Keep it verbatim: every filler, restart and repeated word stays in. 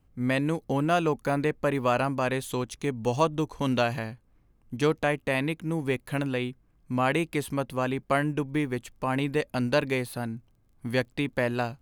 ਮੈਨੂੰ ਉਨ੍ਹਾਂ ਲੋਕਾਂ ਦੇ ਪਰਿਵਾਰਾਂ ਬਾਰੇ ਸੋਚ ਕੇ ਬਹੁਤ ਦੁੱਖ ਹੁੰਦਾ ਹੈ ਜੋ ਟਾਇਟੈਨਿਕ ਨੂੰ ਵੇਖਣ ਲਈ ਮਾੜੀ ਕਿਸਮਤ ਵਾਲੀ ਪਣਡੁੱਬੀ ਵਿੱਚ ਪਾਣੀ ਦੇ ਅੰਦਰ ਗਏ ਸਨ ਵਿਅਕਤੀ ਪਹਿਲਾ